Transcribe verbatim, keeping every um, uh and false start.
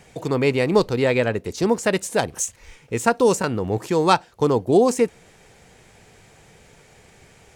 多くのメディアにも取り上げられて注目されつつあります。佐藤さんの目標はこの豪雪